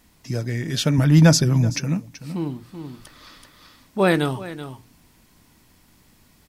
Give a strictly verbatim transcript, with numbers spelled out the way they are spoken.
Diga que eso en Malvinas se ve mucho, ¿no? Hmm, hmm. Bueno, bueno.